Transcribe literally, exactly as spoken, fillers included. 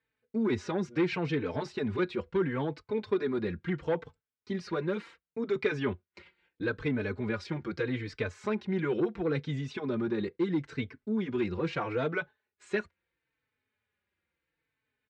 ou essence d'échanger leur ancienne voiture polluante contre des modèles plus propres, qu'ils soient neufs ou d'occasion. La prime à la conversion peut aller jusqu'à cinq mille euros pour l'acquisition d'un modèle électrique ou hybride rechargeable, certes